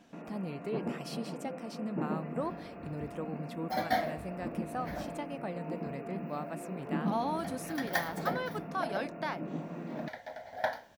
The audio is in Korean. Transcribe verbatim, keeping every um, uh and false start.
못한 일들 다시 시작하시는 마음으로 이 노래 들어보면 좋을 것 같다는 생각해서 시작에 관련된 노래들 모아봤습니다. 어, 좋습니다. 삼월부터 열 달